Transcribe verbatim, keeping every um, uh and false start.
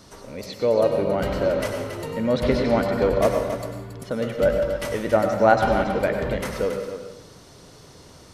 So when we scroll up, we want it to, in most cases, we want it to go up some inch, but if it's on its last one, we want to go back again. So